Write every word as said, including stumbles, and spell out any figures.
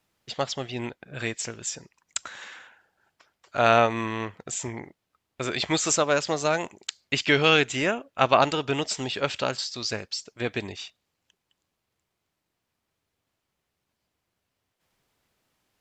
Ich mach's mal wie ein Rätsel bisschen. Ähm, ist ein, also ich muss das aber erstmal sagen, ich gehöre dir, aber andere benutzen mich öfter als du selbst. Wer bin ich?